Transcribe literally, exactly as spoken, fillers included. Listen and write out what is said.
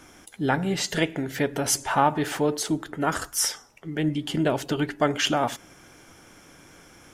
Lange Strecken fährt das Paar bevorzugt nachts, wenn die Kinder auf der Rückbank schlafen.